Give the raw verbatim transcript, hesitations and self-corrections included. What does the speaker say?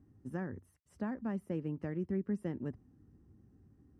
Desserts. Start by saving thirty-three percent with